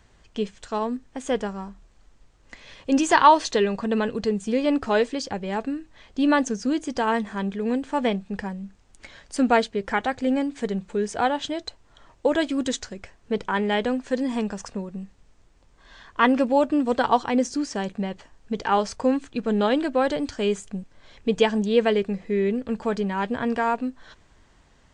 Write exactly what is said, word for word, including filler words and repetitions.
Giftraum et cetera. In dieser Ausstellung konnte man Utensilien käuflich erwerben, die man zu suizidalen Handlungen verwenden kann, zum Beispiel Cutterklingen für den Pulsaderschnitt oder Judestrick mit Anleitung für den Henkersknoten. Angeboten wurde auch eine Suicide Map mit Auskunft über neun Gebäude in Dresden, mit deren jeweiligen Höhen und Koordinatenangaben